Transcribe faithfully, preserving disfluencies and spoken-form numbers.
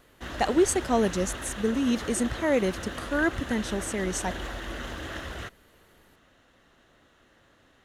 that we psychologists believe is imperative to curb potential serious psych